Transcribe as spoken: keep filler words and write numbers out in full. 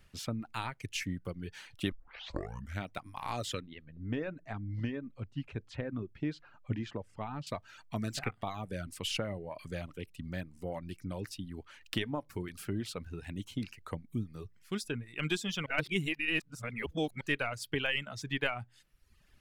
sådan arketyper med Jim her, der er meget sådan, jamen mænd er mænd, og de kan tage noget pis, og de slår fra sig, og man skal ja. bare være en forsørger og være en rigtig mand, hvor Nick Nolte jo gemmer på en følsomhed, han ikke helt kan komme ud med. Fuldstændig. Jamen det synes jeg nok ikke helt sådan jo, det der spiller ind, altså de der